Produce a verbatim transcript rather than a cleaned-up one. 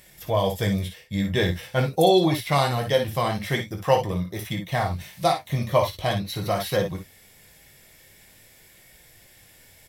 twelve things you do. And always try and identify and treat the problem if you can. That can cost pence, as I said, with